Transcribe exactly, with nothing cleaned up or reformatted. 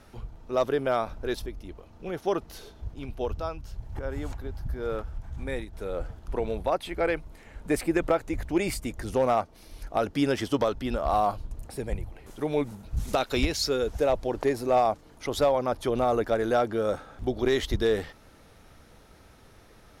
la vremea respectivă. Un efort important care eu cred că merită promovat și care deschide practic turistic zona alpină și subalpină a Semenicului. Drumul, dacă e să te raportezi la șoseaua națională care leagă București de